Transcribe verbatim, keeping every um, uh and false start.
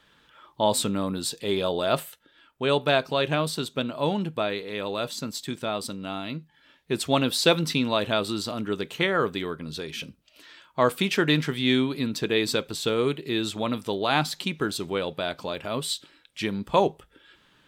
Also known as A L F, Whaleback Lighthouse has been owned by A L F since two thousand nine. It's one of seventeen lighthouses under the care of the organization. Our featured interview in today's episode is one of the last keepers of Whaleback Lighthouse, Jim Pope.